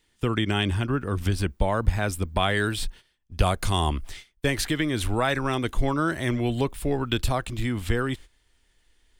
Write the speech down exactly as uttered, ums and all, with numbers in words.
thirty-nine hundred or visit barb has the buyers dot com. Thanksgiving is right around the corner, and we'll look forward to talking to you very